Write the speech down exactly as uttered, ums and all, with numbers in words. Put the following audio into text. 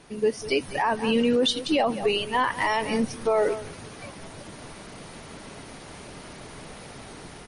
Linguistics at the University of Vienna and Innsbruck.